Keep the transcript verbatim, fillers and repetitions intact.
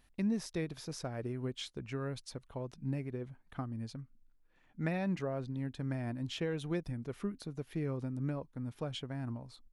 In this state of society, which the jurists have called negative communism, man draws near to man and shares with him the fruits of the field and the milk and the flesh of animals.